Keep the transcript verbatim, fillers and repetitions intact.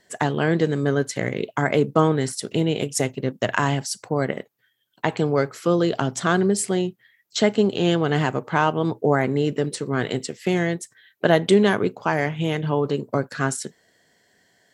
I learned in the military are a bonus to any executive that I have supported. I can work fully autonomously, checking in when I have a problem or I need them to run interference, but I do not require hand-holding or constant